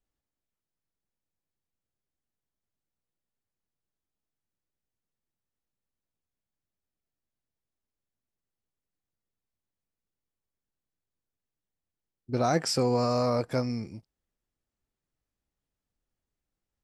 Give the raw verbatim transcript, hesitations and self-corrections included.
بالعكس هو كان